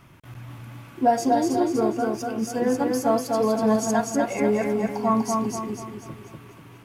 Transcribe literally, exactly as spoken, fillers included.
Residents of Locos consider themselves to live in a separate area from the Klong species.